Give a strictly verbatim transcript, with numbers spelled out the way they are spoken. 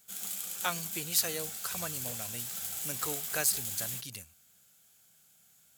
आं बेनि सायाव खामानि मावनानै नोंखौ गाज्रि मोनजानो गिदों।